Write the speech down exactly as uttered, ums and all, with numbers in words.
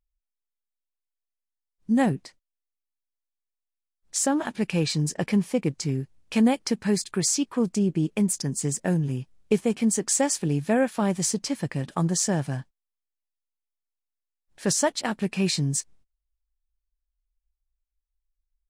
Note: some applications are configured to connect to PostgreSQL-D B instances only, if they can successfully verify the certificate on the server. For such applications,